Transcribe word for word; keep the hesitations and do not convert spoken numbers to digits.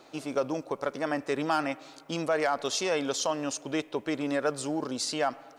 classifica, dunque praticamente rimane invariato sia il sogno scudetto per i nerazzurri sia